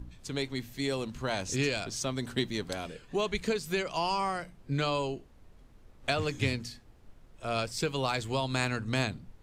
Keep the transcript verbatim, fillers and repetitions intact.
to make me feel impressed. Yeah. There's something creepy about it. Well, because there are no elegant, uh, civilized, well-mannered men.